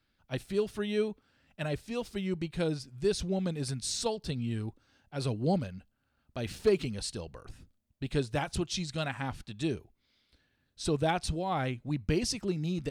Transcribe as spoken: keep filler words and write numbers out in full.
I feel for you, and I feel for you because this woman is insulting you as a woman by faking a stillbirth, because that's what she's going to have to do. So that's why we basically need